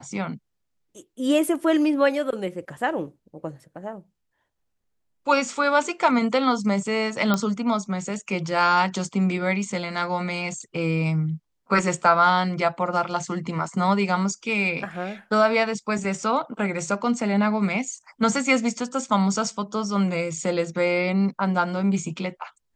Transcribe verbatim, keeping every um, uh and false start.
Y, y ese fue el mismo año donde se casaron, o cuando se casaron. Pues fue básicamente en los meses, en los últimos meses que ya Justin Bieber y Selena Gómez eh, pues estaban ya por dar las últimas, ¿no? Digamos que Ajá. todavía después de eso regresó con Selena Gómez. No sé si has visto estas famosas fotos donde se les ven andando en bicicleta.